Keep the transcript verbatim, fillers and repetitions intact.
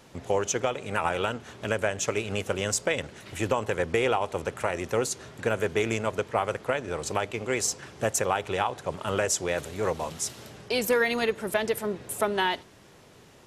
in Portugal, in Ireland, and eventually in Italy and Spain. If you don't have a bailout of the creditors, you're going to have a bail-in of the private creditors, like in Greece. That's a likely outcome, unless we have Eurobonds. Is there any way to prevent it from, from that